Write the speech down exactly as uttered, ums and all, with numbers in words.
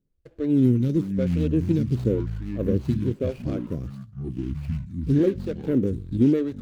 Bringing you another special edition episode of our Seek Yourself podcast. In late September, you may recall